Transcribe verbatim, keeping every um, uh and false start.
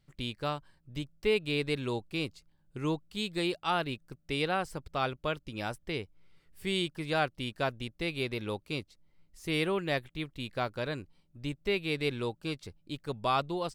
टीका दित्ते गेदे लोकें च रोकी गेई हर इक तेरां अस्पताल भर्तियें आस्तै, फी इक ज्हार टीका दित्ते गेदे लोकें च सेरोनैगेटिव टीकाकरण दित्ते गेदे लोकें च इक बाद्धू